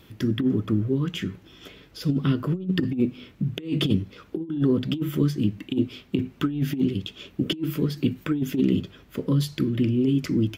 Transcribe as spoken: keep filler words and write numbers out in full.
to do or to watch you. Some are going to be begging, oh Lord, give us a, a, a privilege, give us a privilege for us to relate with